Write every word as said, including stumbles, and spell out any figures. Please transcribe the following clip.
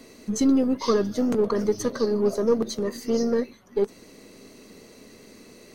Umubyinnyi ubikora by'umwuga ndetse akabihuza no gukina filime.